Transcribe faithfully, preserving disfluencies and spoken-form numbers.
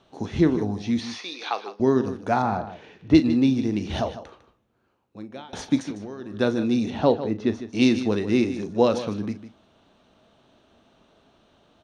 co-heroes, you see how the word of God didn't need any help. When God speaks a word, it doesn't need help. It just is what it is. It was from the beginning.